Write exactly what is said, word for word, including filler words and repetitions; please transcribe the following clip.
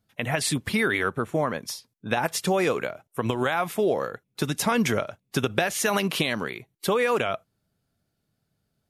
and has superior performance. That's Toyota. From the RAV four to the Tundra to the best-selling Camry, Toyota